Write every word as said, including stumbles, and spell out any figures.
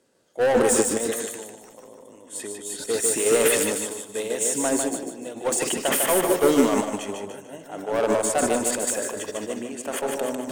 cobra esses médicos nos seus P S Fs, nos seus B S, mas o negócio é que está faltando a mão de obra, né? Agora nós sabemos que nessa época de pandemia está faltando